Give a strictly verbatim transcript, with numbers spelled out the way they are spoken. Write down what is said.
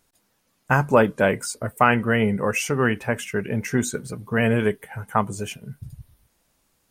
Aplite dikes are fine-grained or sugary-textured intrusives of granitic composition.